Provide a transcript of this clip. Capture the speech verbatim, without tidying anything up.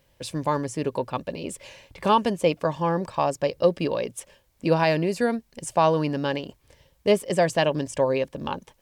from pharmaceutical companies to compensate for harm caused by opioids. The Ohio Newsroom is following the money. This is our settlement story of the month.